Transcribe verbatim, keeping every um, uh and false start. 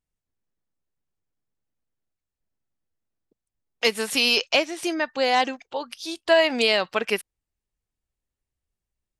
Eso sí, eso sí me puede dar un poquito de miedo porque